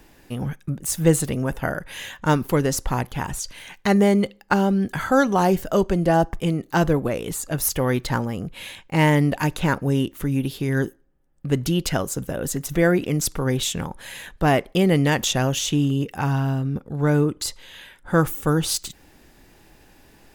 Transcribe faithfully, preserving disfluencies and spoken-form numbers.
visiting with her um, for this podcast. And then um, her life opened up in other ways of storytelling. And I can't wait for you to hear the details of those. It's very inspirational. But in a nutshell, she um, wrote her first